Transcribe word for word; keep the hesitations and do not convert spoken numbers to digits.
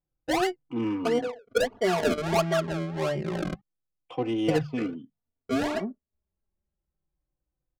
うん。取りやすい。